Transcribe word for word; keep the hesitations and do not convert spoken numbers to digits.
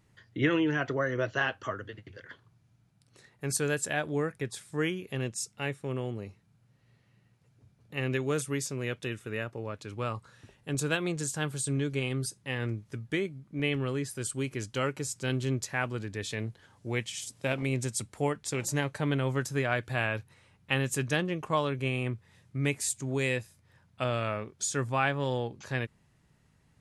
You don't even have to worry about that part of it either. And so that's at work. It's free, and it's iPhone only. And it was recently updated for the Apple Watch as well. And so that means it's time for some new games. And the big name release this week is Darkest Dungeon Tablet Edition, which that means it's a port, so it's now coming over to the iPad. And it's a dungeon crawler game mixed with a survival kind of